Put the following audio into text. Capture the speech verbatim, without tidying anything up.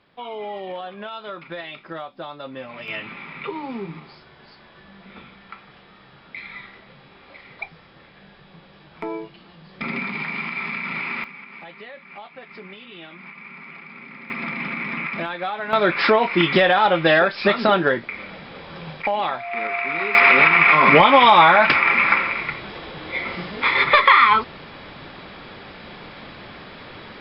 Oh, another bankrupt on the million. Ooh. I did up it to medium. And I got another trophy. Get out of there. six hundred. R. One R.